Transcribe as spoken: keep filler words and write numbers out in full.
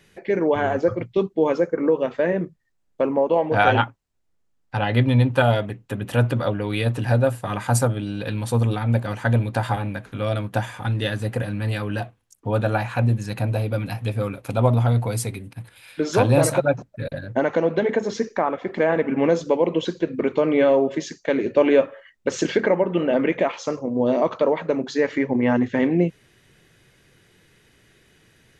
هذاكر وهذاكر طب وهذاكر لغة، فاهم؟ فالموضوع متعب. انا انا عاجبني ان انت بت بترتب اولويات الهدف على حسب ال- المصادر اللي عندك او الحاجه المتاحه عندك، اللي هو انا متاح عندي اذاكر الماني او لا. هو ده اللي هيحدد اذا كان ده هيبقى من اهدافي او لا، فده برضه حاجه كويسه جدا. بالظبط. خليني انا كان اسالك. انا كان قدامي كذا سكة على فكرة، يعني بالمناسبة برضو سكة بريطانيا وفي سكة لإيطاليا. بس الفكرة برضو ان امريكا احسنهم واكتر واحدة مجزية فيهم، يعني فاهمني.